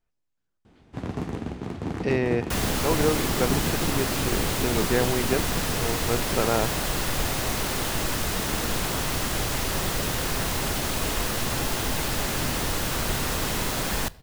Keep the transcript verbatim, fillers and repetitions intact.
Eh, no, creo que la lucha sí que se, se bloquea muy bien, no, no entra nada.